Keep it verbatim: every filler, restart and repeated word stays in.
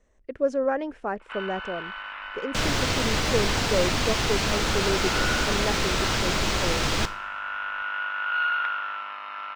It was a running fight from that on. The instant the police turned to go, doctors hung for and nothing could take control.